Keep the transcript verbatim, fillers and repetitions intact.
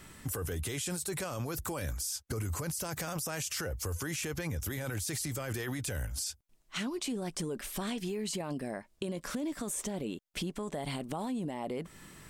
for vacations to come with Quince. Go to quince.com slash trip for free shipping and three sixty-five day returns. How would you like to look five years younger? In a clinical study, people that had volume added